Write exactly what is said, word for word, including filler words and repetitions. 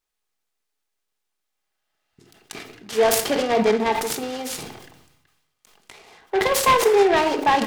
Just kidding, I didn't have to sneeze. We're going to start today right by